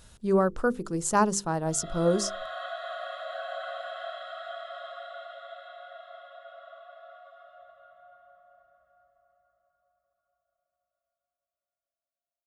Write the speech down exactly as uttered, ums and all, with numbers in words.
You are perfectly satisfied, I suppose?